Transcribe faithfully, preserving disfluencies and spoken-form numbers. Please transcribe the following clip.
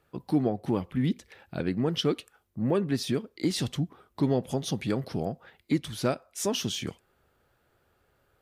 comment courir plus vite avec moins de chocs, moins de blessures et surtout comment prendre son pied en courant et tout ça sans chaussures.